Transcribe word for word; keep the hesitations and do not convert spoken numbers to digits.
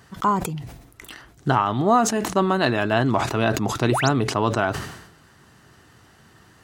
قادم. نعم، وسيتضمن الإعلان محتويات مختلفة مثل وضع